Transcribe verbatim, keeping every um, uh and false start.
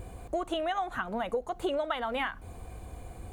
กูทิ้งไม่ลงถังตรงไหนกูก็ทิ้งลงไปแล้วเนี่ย